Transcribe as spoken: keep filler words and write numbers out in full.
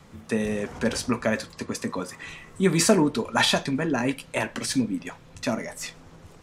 per sbloccare tutte queste cose. Io vi saluto, lasciate un bel like e al prossimo video. Ciao ragazzi.